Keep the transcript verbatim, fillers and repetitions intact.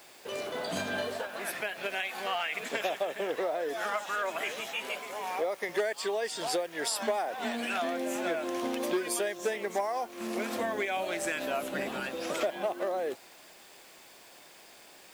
We spent the night in line. Right. We're up early. Well, congratulations on your spot. Yeah, no, it's, uh, do the same thing tomorrow? That's where we always end up, pretty much. All right.